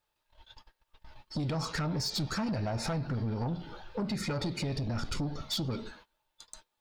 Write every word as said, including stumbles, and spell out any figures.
Jedoch kam es zu keinerlei Feindberührung und die Flotte kehrte nach Truk zurück.